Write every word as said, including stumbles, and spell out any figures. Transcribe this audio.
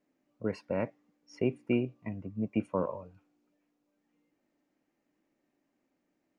respect, safety, and dignity for all.